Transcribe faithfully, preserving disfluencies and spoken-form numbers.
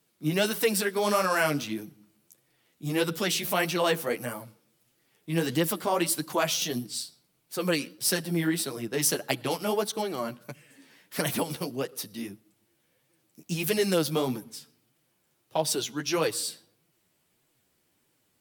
You know the things that are going on around you. You know the place you find your life right now. You know the difficulties, the questions. Somebody said to me recently, they said, I don't know what's going on, and I don't know what to do. Even in those moments, Paul says, rejoice.